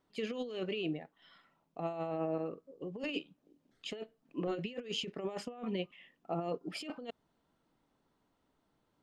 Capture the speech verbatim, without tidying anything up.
тяжелое время. Вы, человек верующий, православный, у всех у нас